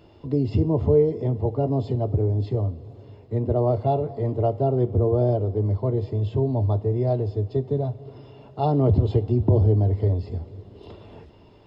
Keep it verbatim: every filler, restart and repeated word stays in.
Lo que hicimos fue enfocarnos en la prevención, en trabajar, en tratar de proveer de mejores insumos, materiales, etcétera, a nuestros equipos de emergencia.